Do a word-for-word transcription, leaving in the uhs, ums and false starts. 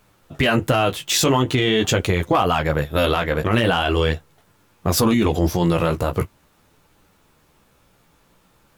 Pianta, ci sono anche, c'è anche qua l'agave, l'agave, non è l'aloe, ma solo io lo confondo in realtà. Per...